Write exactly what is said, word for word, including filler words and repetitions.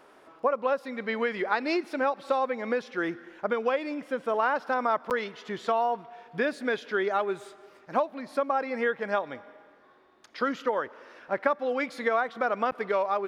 What a blessing to be with you. I need some help solving a mystery. I've been waiting since the last time I preached to solve this mystery. I was, and hopefully somebody in here can help me. True story. A couple of weeks ago, actually about a month ago, I was